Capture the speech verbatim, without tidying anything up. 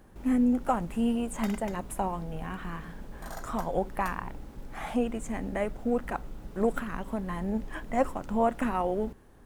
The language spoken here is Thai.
งั้นก่อนที่ฉันจะรับซองนี้ค่ะขอโอกาสให้ดิฉันได้พูดกับลูกค้าคนนั้นได้ขอโทษเขา